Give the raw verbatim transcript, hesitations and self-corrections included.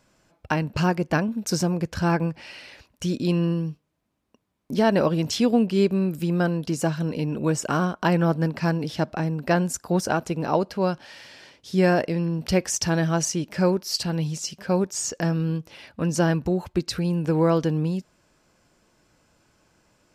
ein paar Gedanken zusammengetragen, die Ihnen ja eine Orientierung geben, wie man die Sachen in den U S A einordnen kann. Ich habe einen ganz großartigen Autor hier im Text, Ta-Nehisi Coates, Ta-Nehisi Coates ähm, und sein Buch Between the World and Me.